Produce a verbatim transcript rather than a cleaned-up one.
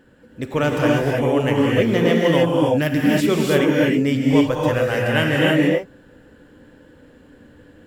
nĩ kũratanya gũkorwo na riũa inene mũno na ndigiri cia ũrugarĩ nĩ ikwambatĩra na njĩra nene